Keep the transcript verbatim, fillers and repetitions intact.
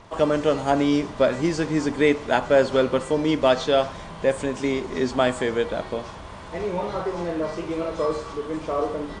Comment on Honey, but he's a, he's a great rapper as well. But for me, Badshah definitely is my favorite rapper. Any one artist in the industry given a choice between Shah Rukh and